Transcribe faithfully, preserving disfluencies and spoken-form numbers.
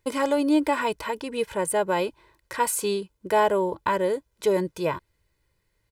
मेघालयनि गाहाय थागिबिफ्रा जाबाय खासि, गार' आरो जयन्तिया।